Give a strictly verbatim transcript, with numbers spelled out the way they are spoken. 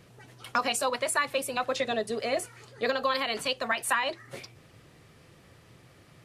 Okay, so with this side facing up, what you're going to do is you're going to go ahead and take the right side